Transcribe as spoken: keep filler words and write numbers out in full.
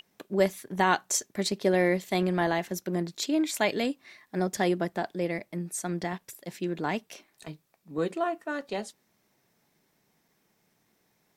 with that particular thing in my life has begun to change slightly, and I'll tell you about that later in some depth if you would like. I would like that, yes.